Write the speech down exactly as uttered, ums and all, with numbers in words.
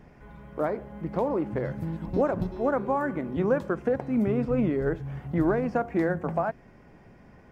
right? Be totally fair. What a, what a bargain. You live for fifty measly years, you raise up here for five